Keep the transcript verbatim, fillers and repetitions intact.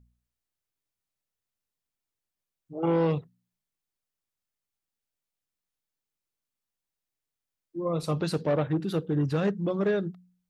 Wah, wah, sampai separah itu sampai dijahit Bang Rian.